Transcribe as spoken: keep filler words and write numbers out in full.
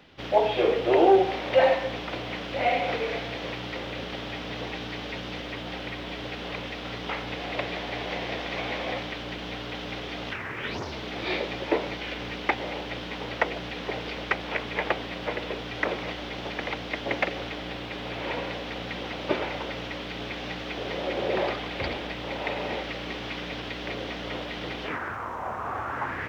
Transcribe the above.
Option two.